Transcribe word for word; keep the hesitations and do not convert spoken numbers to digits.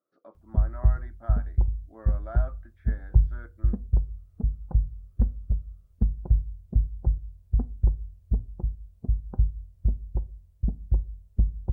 of the minority party were allowed to chair certain